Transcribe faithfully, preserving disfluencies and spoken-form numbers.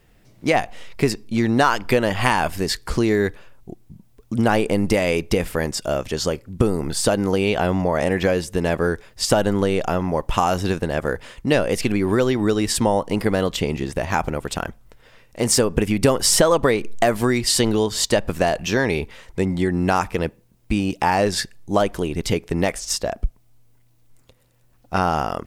Yeah, because you're not going to have this clear night and day difference of just like, boom, suddenly I'm more energized than ever. Suddenly I'm more positive than ever. No, it's going to be really, really small incremental changes that happen over time. And so, but if you don't celebrate every single step of that journey, then you're not going to be as likely to take the next step. Um,